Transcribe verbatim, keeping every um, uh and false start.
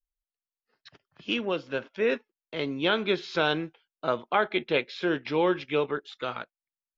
He was the fifth and youngest son of architect Sir George Gilbert Scott.